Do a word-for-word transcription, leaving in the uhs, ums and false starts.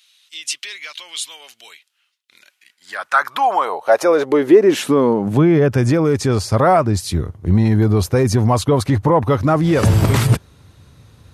и теперь готовы снова в бой. Я так думаю. Хотелось бы верить, что вы это делаете с радостью. Имею в виду, стоите в московских пробках на въезд.